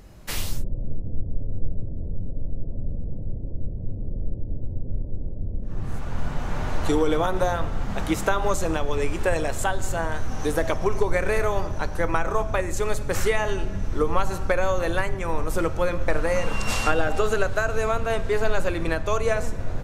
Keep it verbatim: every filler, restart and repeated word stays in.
¿Qué huele, banda? Aquí estamos en la bodeguita de la salsa, desde Acapulco, Guerrero, a Quemarropa, edición especial, lo más esperado del año, no se lo pueden perder. A las dos de la tarde, banda, empiezan las eliminatorias.